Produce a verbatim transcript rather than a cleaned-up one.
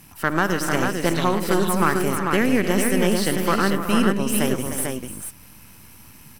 For Mother's Day, then Whole Foods Market. They're your destination for unbeatable savings.